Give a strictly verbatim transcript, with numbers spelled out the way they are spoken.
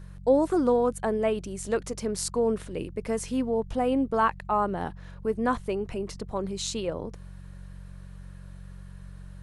All the lords and ladies looked at him scornfully because he wore plain black armor with nothing painted upon his shield.